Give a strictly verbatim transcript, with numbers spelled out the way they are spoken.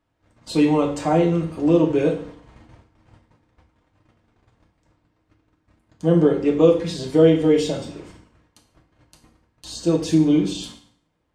So you want to tighten a little bit. Remember, the above piece is very, very sensitive. Still too loose.